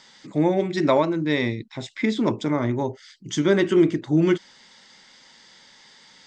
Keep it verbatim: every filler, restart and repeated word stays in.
건강검진 나왔는데 다시 피할 수는 없잖아. 이거 주변에 좀 이렇게 도움을